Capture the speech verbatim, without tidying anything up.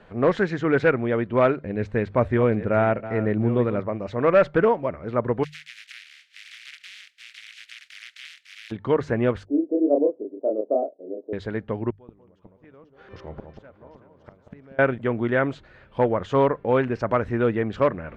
No sé si suele ser muy habitual en este espacio entrar en el mundo de las bandas sonoras, pero bueno, es la propuesta. El Korseniowski, que digamos que quizá no está en este selecto grupo de los más conocidos, pues como podemos ser, ¿no? Hans Zimmer, John Williams, Howard Shore o el desaparecido James Horner.